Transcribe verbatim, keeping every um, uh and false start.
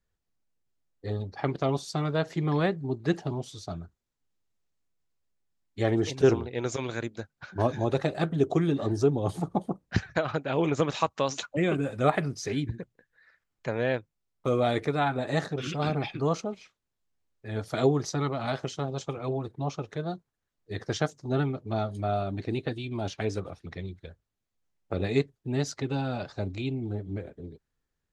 الامتحان بتاع نص سنة ده في مواد مدتها نص سنة، يعني ايه مش النظام ترم. ايه النظام الغريب ده؟ ما هو ما هو ده كان قبل كل الأنظمة. ده اول نظام اتحط اصلا. ايوه، ده ده واحد وتسعين. تمام. فبعد كده على آخر شهر حداشر، آه، في أول سنة بقى آخر شهر حداشر أول اتناشر كده، اكتشفت إن أنا ما ما ميكانيكا دي مش عايز أبقى في ميكانيكا. فلقيت ناس كده خارجين م- م-